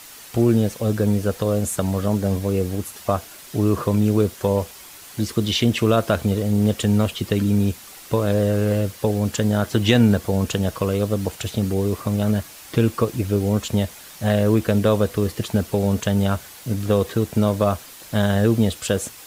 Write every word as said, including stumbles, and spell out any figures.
wspólnie z organizatorem, z samorządem województwa uruchomiły po blisko dziesięciu latach nieczynności tej linii połączenia, codzienne połączenia kolejowe, bo wcześniej było uruchomione tylko i wyłącznie weekendowe, turystyczne połączenia do Trutnowa, również przez